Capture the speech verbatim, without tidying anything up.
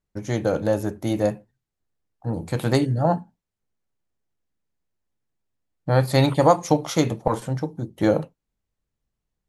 Ucuydu, lezzetliydi. Hani kötü değildi ama. Evet, senin kebap çok şeydi. Porsiyon çok büyük diyor.